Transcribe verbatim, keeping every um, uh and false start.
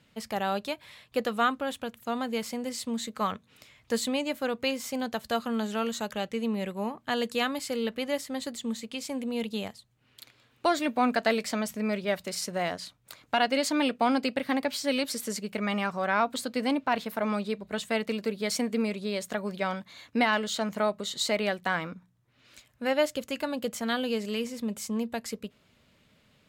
καραόκε και το Vampr ως πλατφόρμα διασύνδεσης μουσικών. Το σημείο διαφοροποίησης είναι ο ταυτόχρονος ρόλος του ακροατή δημιουργού, αλλά και η άμεση αλληλεπίδραση μέσω της μουσικής συνδημιουργίας. Πώς λοιπόν καταλήξαμε στη δημιουργία αυτής της ιδέας? Παρατηρήσαμε λοιπόν ότι υπήρχαν κάποιες ελλείψεις στη συγκεκριμένη αγορά, όπως το ότι δεν υπάρχει εφαρμογή που προσφέρει τη λειτουργία συνδημιουργίας τραγουδιών με άλλους ανθρώπους σε real time. Βέβαια, σκεφτήκαμε και τις ανάλογες λύσεις με τη συνύπαρξη